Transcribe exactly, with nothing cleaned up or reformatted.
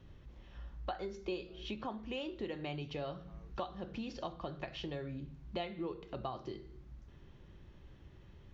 But instead she complained to the manager, got her piece of confectionery, then wrote about it.